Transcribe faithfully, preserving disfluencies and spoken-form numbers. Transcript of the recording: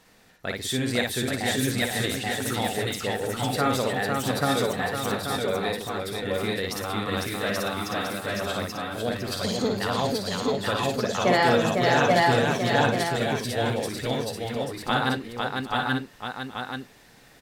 Like as soon as the episode, as soon as the episode, sometimes I'll, sometimes I'll, sometimes I'll, a few days, a few days, a few days, a few times, a few days, like I want this like now, now, so I just put it out, get out, get out, get out, get out, get out, get out, and and and and and and.